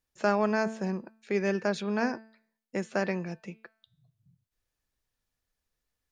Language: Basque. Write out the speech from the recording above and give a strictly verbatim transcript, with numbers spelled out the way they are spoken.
Ezaguna zen fideltasuna ezarengatik.